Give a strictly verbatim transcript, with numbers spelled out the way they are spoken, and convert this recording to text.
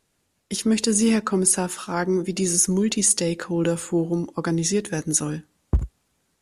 Ich möchte Sie, Herr Kommissar, fragen, wie dieses Multi-Stakeholder-Forum organisiert werden soll.